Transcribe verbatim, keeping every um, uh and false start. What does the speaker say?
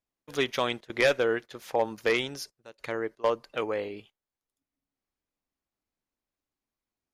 They join together to form veins that carry blood away.